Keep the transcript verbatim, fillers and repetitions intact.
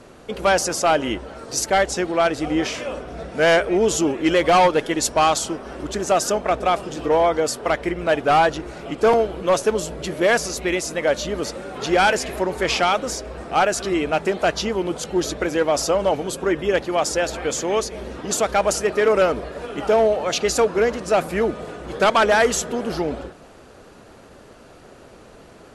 Quem que vai acessar ali? Descartes regulares de lixo, né, uso ilegal daquele espaço, utilização para tráfico de drogas, para criminalidade. Então, nós temos diversas experiências negativas de áreas que foram fechadas, áreas que, na tentativa, no discurso de preservação, não, vamos proibir aqui o acesso de pessoas, isso acaba se deteriorando. Então, acho que esse é o grande desafio, e trabalhar isso tudo junto.